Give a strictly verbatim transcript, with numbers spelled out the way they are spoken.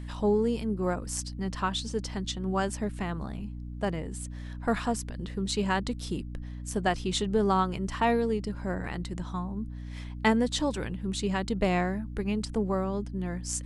Wholly engrossed, Natasha's attention was her family, that is, her husband, whom she had to keep so that he should belong entirely to her and to the home, and the children whom she had to bear, bring into the world, nurse,